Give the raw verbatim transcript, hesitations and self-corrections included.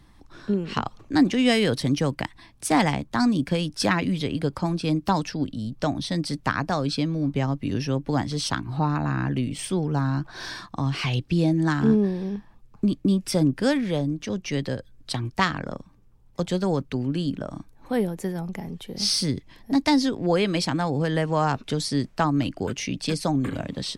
嗯，好，那你就越来越有成就感。再来，当你可以驾驭着一个空间到处移动，甚至达到一些目标，比如说不管是赏花啦、旅宿啦、呃、海边啦，嗯，你你整个人就觉得长大了，我觉得我独立了。会有这种感觉。是，那但是我也没想到我会 level up， 就是到美国去接送女儿的时